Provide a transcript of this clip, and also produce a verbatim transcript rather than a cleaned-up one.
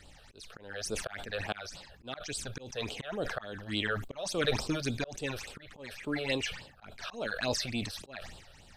this printer is the fact that it has not just the built-in camera card reader, but also it includes a built-in three point three inch uh, color L C D display.